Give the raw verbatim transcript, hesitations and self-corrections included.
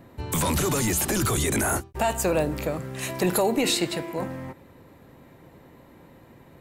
Wątroba jest tylko jedna. Pa, córeńko, tylko ubierz się ciepło.